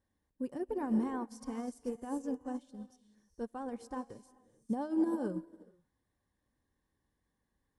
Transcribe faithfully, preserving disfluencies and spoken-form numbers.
We open our mouths to ask a thousand questions, but Father, stop us. No, no.